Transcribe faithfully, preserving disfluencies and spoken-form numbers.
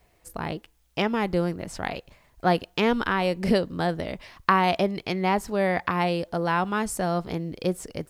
It's like, am I doing this right? Like, am I a good mother? I and and that's where I allow myself, and it's it's